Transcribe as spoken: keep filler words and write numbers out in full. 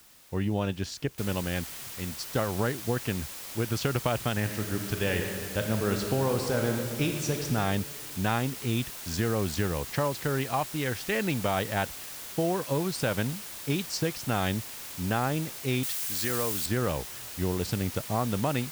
or you want to just skip the middleman and start right working with the Certified Financial Group today, that number is four oh seven, eight six nine, nine eight zero zero. Charles Curry off the air, standing by at four oh seven, eight six nine, nine eight zero zero. You're listening to On the Money